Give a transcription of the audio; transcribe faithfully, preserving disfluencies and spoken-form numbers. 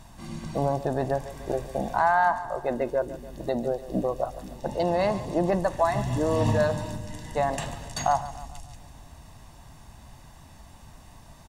going to be just listening. Ah, okay, they got they broke up. But anyway, you get the point. You just can ah.